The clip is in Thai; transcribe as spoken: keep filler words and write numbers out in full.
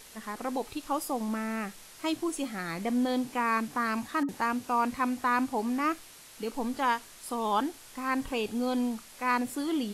นะคะระบบที่เขาส่งมาให้ผู้เสียหายดำเนินการตามขั้นตามตอนทำตามผมนะเดี๋ยวผมจะสอนการเทรดเงินการซื้อเหรี